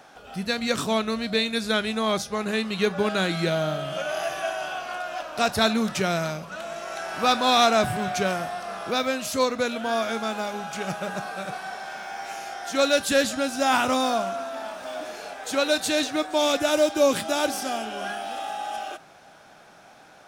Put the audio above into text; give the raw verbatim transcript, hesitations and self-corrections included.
دیدم یه خانومی بین زمین و آسمان هی میگه بنیه قتلوکه و ما عرفوکه و من شرب الماء منعوکه. جلو چشم زهرا، جلو چشم مادر و دختر سر